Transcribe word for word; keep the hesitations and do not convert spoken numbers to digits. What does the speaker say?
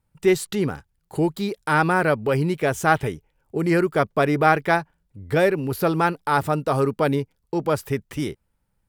टेस्टीमा खोकी आमा र बहिनीका साथै उनीहरूका परिवारका गैर मुसलमान आफन्तहरू पनि उपस्थित थिए।